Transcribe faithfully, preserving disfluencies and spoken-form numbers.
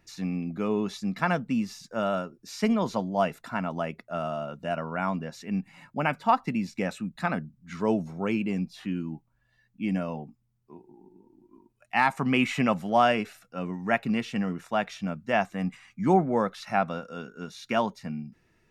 and ghosts and kind of these uh, signals of life kind of like uh, that around us. And when I've talked to these guests, we kind of drove right into, you know, affirmation of life, a recognition and reflection of death. And your works have a, a, a skeleton